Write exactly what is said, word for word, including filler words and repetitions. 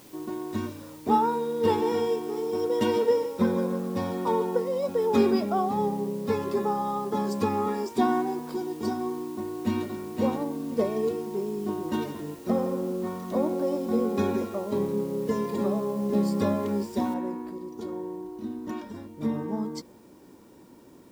One day, baby, oh, oh baby, we be old. Think of all the stories darling could have told. One day, baby, we be old. Oh baby, we be old. Think of all the stories darling could have told. No more